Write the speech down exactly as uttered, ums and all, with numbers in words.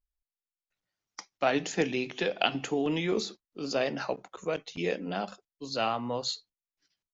Bald verlegte Antonius sein Hauptquartier nach Samos.